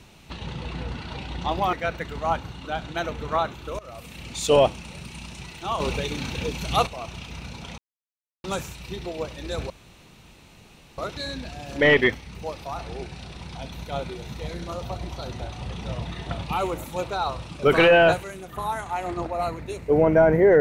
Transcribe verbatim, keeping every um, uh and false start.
I want to get the garage, that metal garage door up. So? No, they didn't, it's up up. Unless people were in there working and... Maybe. Four or five. Oh, that's gotta be a scary motherfucking sight back there. So I would flip out. If Look at that. If I was ever in the fire, I don't know what I would do. The one down here.